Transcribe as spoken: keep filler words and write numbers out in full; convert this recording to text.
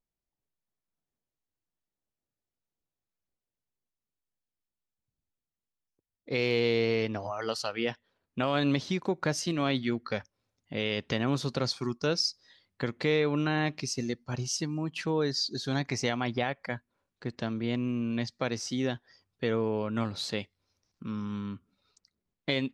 Eh, no lo sabía. No, en México casi no hay yuca. Eh, tenemos otras frutas. Creo que una que se le parece mucho es, es una que se llama yaca, que también es parecida, pero no lo sé. Mm,